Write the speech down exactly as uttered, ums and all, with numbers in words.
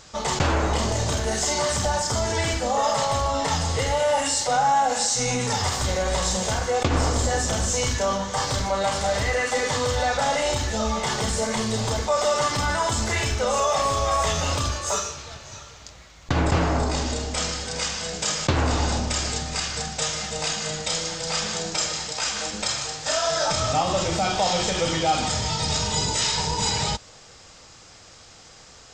Si estás conmigo, despacito, quiero emocionarte a veces despacito. Somos las paredes de tu laberinto, y hacer en tu cuerpo todo un manuscrito. Now the transformation will be done.